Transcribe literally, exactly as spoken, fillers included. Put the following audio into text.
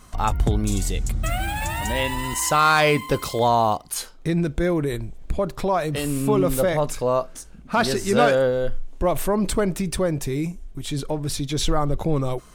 Apple Music. I'm inside the clot. In the building. Podclot in, in full effect. In the podclot. Hashtag, yes, you know, bro, from twenty twenty, which is obviously just around the corner,